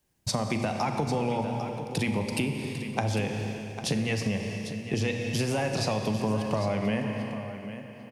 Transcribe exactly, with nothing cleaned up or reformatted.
sa ma pýta, ako bolo tri bodky a že, že dnes nie. Že, že zajtra sa o tom porozprávajme.